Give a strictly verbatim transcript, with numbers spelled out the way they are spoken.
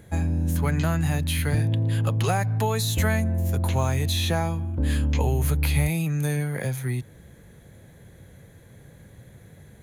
Where none had tread, a black boy's strength, a quiet shout, overcame their every